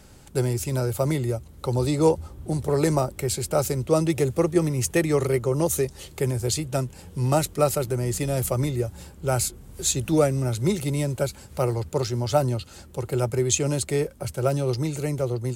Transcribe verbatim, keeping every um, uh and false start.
de Medicina de Familia. Como digo, un problema que se está acentuando y que el propio Ministerio reconoce que necesitan más plazas de Medicina de Familia. Las sitúa en unas mil quinientas para los próximos años, porque la previsión es que hasta el año dos mil treinta dos mil